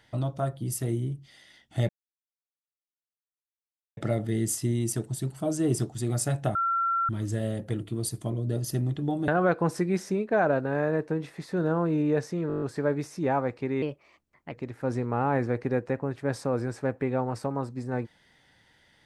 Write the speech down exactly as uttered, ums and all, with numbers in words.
anotar aqui isso aí para ver se, se eu consigo fazer, se eu consigo acertar. Mas é, pelo que você falou, deve ser muito bom mesmo. Não, vai conseguir sim, cara, né? Não é tão difícil não. E assim, você vai viciar, vai querer, vai querer fazer mais, vai querer até quando estiver sozinho, você vai pegar uma, só umas bisnaguinhas